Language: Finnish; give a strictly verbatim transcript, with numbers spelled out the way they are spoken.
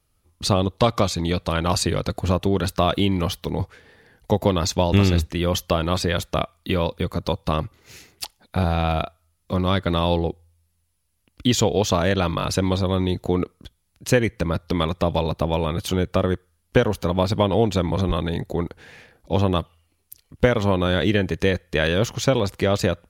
saanut takaisin jotain asioita, kun sä oot uudestaan innostunut kokonaisvaltaisesti mm. jostain asiasta, jo, joka tota, ää, on aikana ollut iso osa elämää semmoisella niin kuin selittämättömällä tavalla tavallaan, että sun ei tarvitse perustella, vaan se vaan on semmoisena niin kuin osana persoonaa ja identiteettiä. Ja joskus sellaisetkin asiat